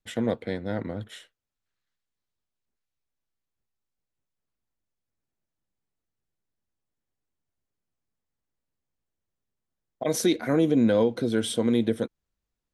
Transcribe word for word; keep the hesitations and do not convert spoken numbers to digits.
I'm not paying that much. Honestly, I don't even know because there's so many different